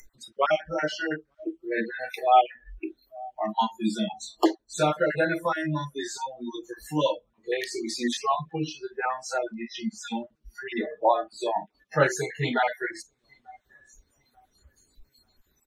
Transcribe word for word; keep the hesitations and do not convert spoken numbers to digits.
supply pressure to identify our monthly zones. So after identifying monthly zone, we look for flow. Okay, so we see a strong push to the downside reaching zone three, our bottom zone. Price that came back for